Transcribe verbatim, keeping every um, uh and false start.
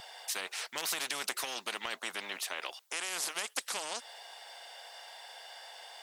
Say, mostly to do with the cold, but it might be the new title. It is Make the Call.